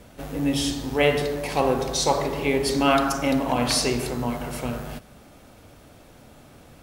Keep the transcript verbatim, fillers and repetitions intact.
In this red coloured socket here, it's marked M I C for microphone.